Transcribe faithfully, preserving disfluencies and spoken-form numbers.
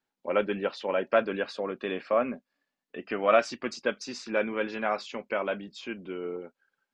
voilà, de lire sur l'iPad, de lire sur le téléphone. Et que voilà, si petit à petit, si la nouvelle génération perd l'habitude de,